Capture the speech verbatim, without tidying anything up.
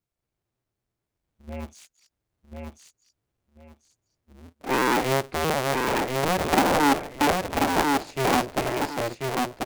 Ah, eu tô, eu tô, eu tô, eu tô,